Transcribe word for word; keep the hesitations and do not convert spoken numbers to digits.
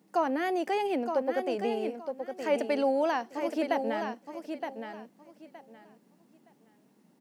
ก่อนหน้านี้ก็ยังเห็นตัวปกติดีใครจะไปรู้ล่ะเขาคิดแบบนั้นเขาคิดแบบนั้น